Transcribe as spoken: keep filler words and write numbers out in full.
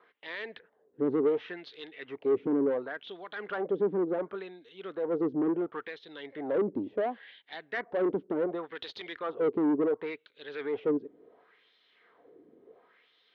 and reservations in education and all that. So what I'm trying to say, for example, in, you know, there was this Mandal protest in nineteen ninety. Sure. At that point of time, they were protesting because, okay, you're going to take reservations